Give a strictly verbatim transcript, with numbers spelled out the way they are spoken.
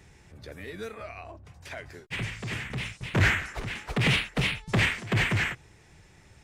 じゃねえだろったく。